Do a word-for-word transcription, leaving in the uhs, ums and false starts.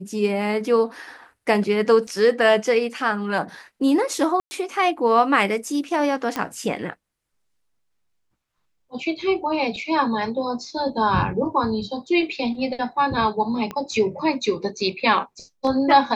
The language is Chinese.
节，就感觉都值得这一趟了。你那时候去泰国买的机票要多少钱呢？我去泰国也去了蛮多次的。如果你说最便宜的话呢，我买过九块九的机票，真的很